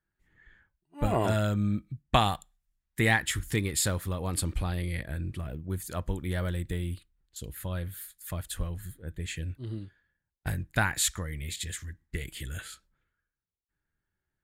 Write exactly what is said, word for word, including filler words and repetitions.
But, oh. um, but the actual thing itself, like once I'm playing it, and like with I bought the O L E D sort of five five twelve edition, mm-hmm. and that screen is just ridiculous.